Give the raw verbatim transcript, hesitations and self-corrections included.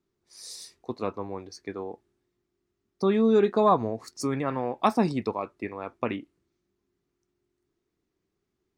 ことだと思うんですけど、というよりかはもう普通にあの、アサヒとかっていうのはやっぱり、